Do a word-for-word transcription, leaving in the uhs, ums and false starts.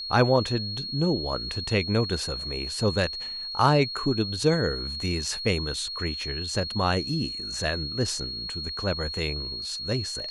I wanted no one to take notice of me, so that I could observe these famous creatures at my ease and listen to the clever things they said.